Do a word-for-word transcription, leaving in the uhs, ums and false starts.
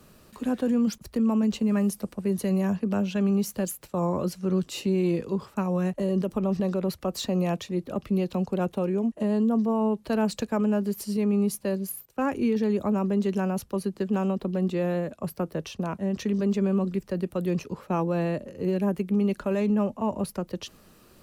Kuratorium już w tym momencie nie ma nic do powiedzenia, chyba że ministerstwo zwróci uchwałę do ponownego rozpatrzenia, czyli opinię tą kuratorium, no bo teraz czekamy na decyzję ministerstwa i jeżeli ona będzie dla nas pozytywna, no to będzie ostateczna, czyli będziemy mogli wtedy podjąć uchwałę Rady Gminy kolejną o ostatecznym.